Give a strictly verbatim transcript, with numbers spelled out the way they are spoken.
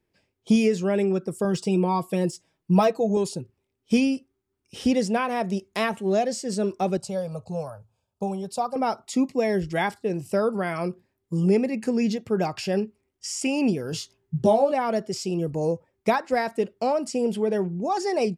He is running with the first team offense. Michael Wilson, he he does not have the athleticism of a Terry McLaurin. But when you're talking about two players drafted in the third round, limited collegiate production, seniors, balled out at the Senior Bowl, got drafted on teams where there wasn't a